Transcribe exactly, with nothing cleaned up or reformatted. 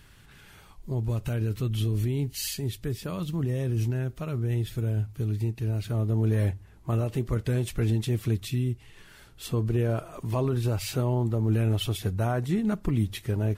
Uma boa tarde a todos os ouvintes, em especial as mulheres, né? Parabéns pra, pelo Dia Internacional da Mulher. Uma data importante para a gente refletir sobre a valorização da mulher na sociedade e na política, né?